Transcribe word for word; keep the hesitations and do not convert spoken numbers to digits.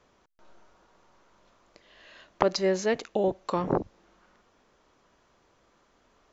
подвязать окко